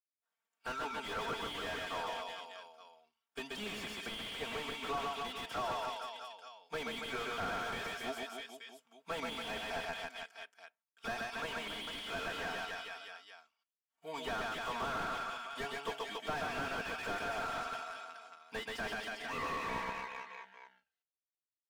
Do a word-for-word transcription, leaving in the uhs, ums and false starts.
นั่นลุงเยอรมนีแดนทองเป็นยี่สิบปียังไม่มีกล้องดิจิทัลไม่มีเครือข่ายเฟซบุ๊กไม่มีไอแพดและไม่มีหลายอย่างห่วงยางพม่ายังตกอยู่ใต้อำนาจเผด็จการในใจ